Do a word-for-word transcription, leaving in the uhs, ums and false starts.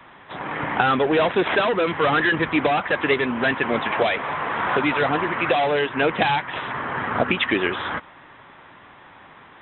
Um, but we also sell them for one hundred fifty bucks after they've been rented once or twice. So these are one hundred fifty dollars, no tax, uh, beach cruisers.